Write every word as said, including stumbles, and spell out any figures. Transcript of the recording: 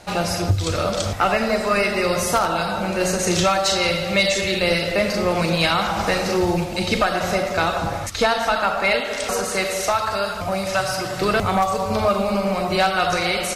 Structură. Avem nevoie de o sală unde să se joace meciurile pentru România, pentru echipa de Fed Cup. Chiar fac apel să se facă o infrastructură. Am avut numărul unu mondial la băieți.